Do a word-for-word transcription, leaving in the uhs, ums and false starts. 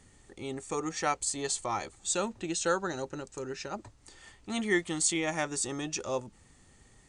in Photoshop C S five. So to get started, we're going to open up Photoshop, and here you can see I have this image of